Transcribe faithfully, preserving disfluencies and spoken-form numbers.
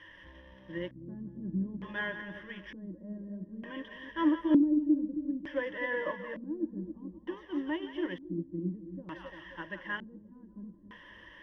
the expansion of North American Free Trade Area Agreement and the formation of the Free Trade Area of the Americas are two of the major issues being discussed at the Canada